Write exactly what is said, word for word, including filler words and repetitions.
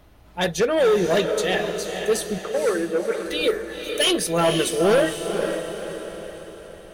I generally like jazz. This record is over here. Thanks, Loudness Ward.